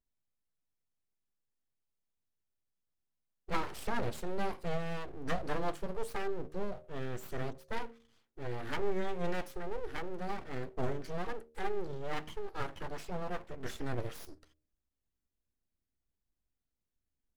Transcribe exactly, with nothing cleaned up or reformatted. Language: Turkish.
Ya şöyle, şimdi e, dra- dramaturgu sen bu e, süreçte e, hem yö- yönetmenin hem de e, oyuncuların en yakın arkadaşı olarak da düşünebilirsin.